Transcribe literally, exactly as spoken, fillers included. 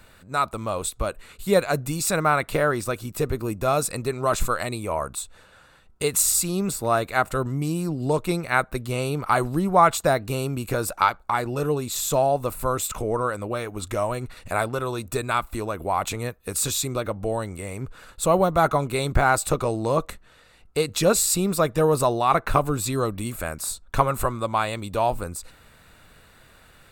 not the most, but he had a decent amount of carries like he typically does and didn't rush for any yards. It seems like after me looking at the game, I rewatched that game because I, I literally saw the first quarter and the way it was going, and I literally did not feel like watching it. It just seemed like a boring game. So I went back on Game Pass, took a look. It just seems like there was a lot of cover zero defense coming from the Miami Dolphins.